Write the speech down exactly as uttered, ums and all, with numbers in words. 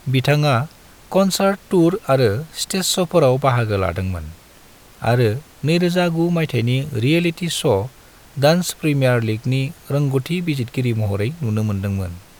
बिथाङा concert tour आरो stage श'फोराव बाहागो लादोंमोन, आरो नै रोजा गु मायथाइनि रियेलिटी श' डांस प्रीमियर लीगनि रोंग'थि बिजितगिरि महरै नुनो मोनदोंमोन।